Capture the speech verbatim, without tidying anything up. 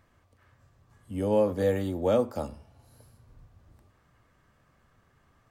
You're very welcome.